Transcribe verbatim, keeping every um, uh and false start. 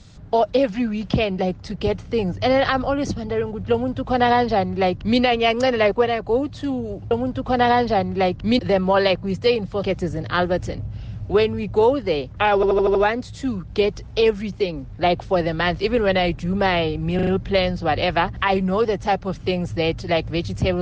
or every weekend, like to get things. And then I'm always wondering, like like when I go to like meet the mall, like we stay in Four Ketties in Alberton. When we go there, I want to get everything like for the month. Even when I do my meal plans, whatever, I know the type of things that like vegetables